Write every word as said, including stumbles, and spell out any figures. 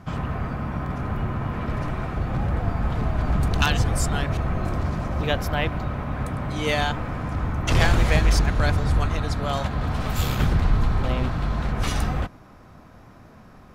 I just got sniped. You got sniped? Yeah. Apparently Vandy sniper rifle is one hit as well. Lame.